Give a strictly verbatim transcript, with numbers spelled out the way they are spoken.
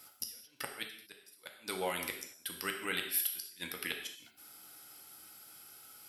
The urgent priority today is to end the war in Gaza and to bring relief to the civilian population.